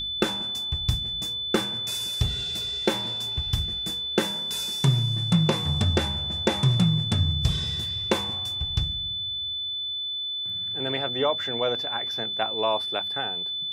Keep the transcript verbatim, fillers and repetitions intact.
And then we have the option whether to accent that last left hand.